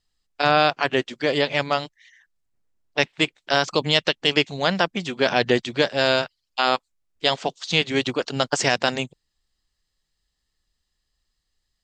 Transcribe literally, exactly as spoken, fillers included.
Eh, ada juga yang emang teknik eh, skopnya teknik lingkungan, tapi juga ada juga eh, eh, yang fokusnya juga juga tentang kesehatan lingkungan.